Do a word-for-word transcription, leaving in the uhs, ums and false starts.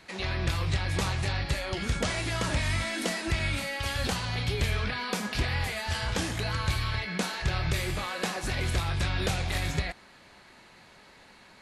You know just what to do. Wave your hands in the air like you don't care. Glide by the people as they start to look and stare.